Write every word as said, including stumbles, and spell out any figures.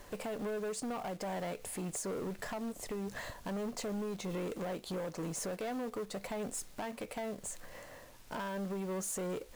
account where there's not a direct feed, so it would come through an intermediary like Yodlee. So again, we'll go to accounts, bank accounts, and we will say